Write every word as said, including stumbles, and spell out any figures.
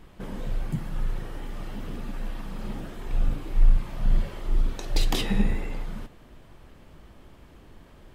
The decay.